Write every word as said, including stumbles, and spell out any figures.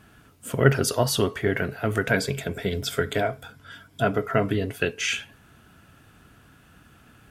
Ford has also appeared in advertising campaigns for Gap, Abercrombie and Fitch.